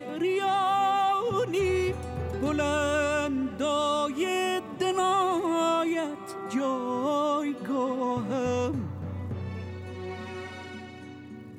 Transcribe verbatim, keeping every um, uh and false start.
ریانی بلندای دنایت جایگاهم